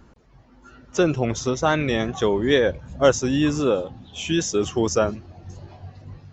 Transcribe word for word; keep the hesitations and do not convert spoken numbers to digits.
正统十三年九月二十一日戌时出生。